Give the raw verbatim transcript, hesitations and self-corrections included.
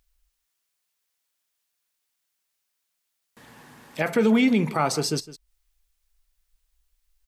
After the weaving process is